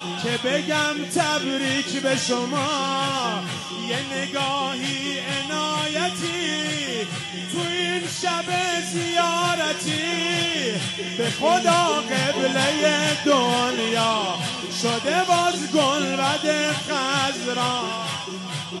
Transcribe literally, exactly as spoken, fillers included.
که بگم تبریک به شما، یه نگاهی عنایتی تو این شب زیارتی، به خدا قبله دنیا شده باز گلبد خضرا.